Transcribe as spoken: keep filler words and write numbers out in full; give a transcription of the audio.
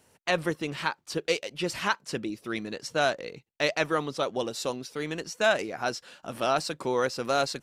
everything had to, it just had to be three minutes thirty. Everyone was like, well, a song's three minutes thirty. It has a verse, a chorus, a verse, a